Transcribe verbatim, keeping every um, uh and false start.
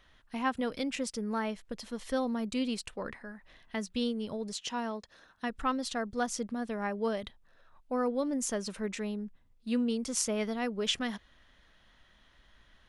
I have no interest in life but to fulfill my duties toward her, as being the oldest child, I promised our Blessed Mother I would. Or a woman says of her dream, "You mean to say that I wish my